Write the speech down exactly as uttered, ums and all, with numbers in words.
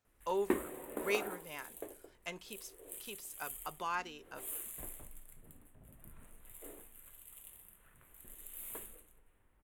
over Raver Van and keeps keeps a, a body of